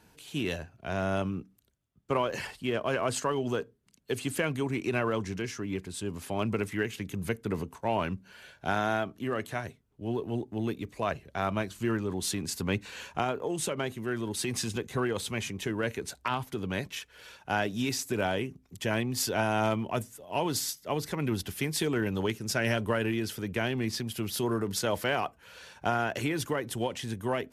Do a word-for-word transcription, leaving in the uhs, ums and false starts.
care. Um, but I, yeah, I, I struggle that if you're found guilty N R L judiciary, you have to serve a fine. But if you're actually convicted of a crime, um, you're okay. We'll, we'll, we'll let you play. Uh, makes very little sense to me. Uh, also making very little sense is Nick Kyrgios smashing two rackets after the match uh, yesterday. James, um, I, I was I was coming to his defence earlier in the week and saying how great it is for the game. He seems to have sorted himself out. Uh, he is great to watch. He's a great